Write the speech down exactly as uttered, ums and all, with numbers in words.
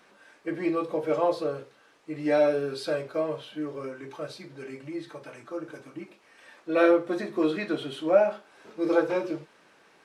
Et puis une autre conférence, euh, il y a cinq ans, sur euh, les principes de l'Église quant à l'école catholique. La petite causerie de ce soir voudrait être